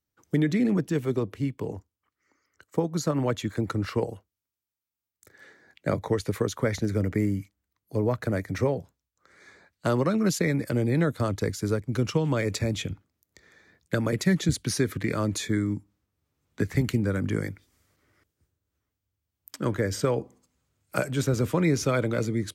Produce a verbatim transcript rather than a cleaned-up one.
When you're dealing with difficult people, focus on what you can control. Now, of course, the first question is going to be, well, what can I control? And what I'm going to say in, in an inner context is I can control my attention. Now, my attention specifically onto the thinking that I'm doing. Okay, so uh, just as a funny aside, as we